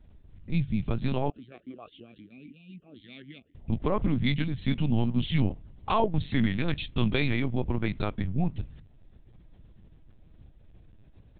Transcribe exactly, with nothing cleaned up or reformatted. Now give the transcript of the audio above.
Enfim, fazendo altas afirmações. No próprio vídeo ele cita o nome do senhor. Algo semelhante também, aí eu vou aproveitar a pergunta,